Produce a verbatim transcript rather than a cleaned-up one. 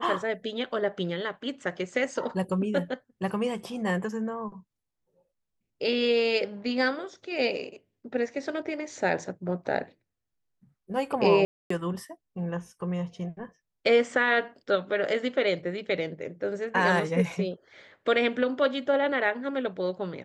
salsa de piña o la piña en la pizza, ¿qué es eso? La comida, la comida china, entonces no. Eh, digamos que, pero es que eso no tiene salsa como tal. No hay como pollo dulce en las comidas chinas. Exacto, pero es diferente, es diferente. Entonces, Ah, digamos ya. que sí. Por ejemplo, un pollito a la naranja me lo puedo comer.